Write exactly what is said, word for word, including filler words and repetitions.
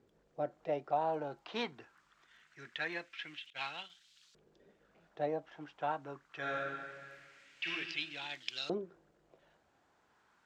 what they call a kid. You tie up some straw, tie up some straw about uh, two or three yards long,